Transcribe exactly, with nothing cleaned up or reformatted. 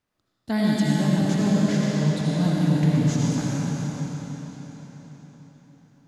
但以前在我说的时候从来没有这种说法。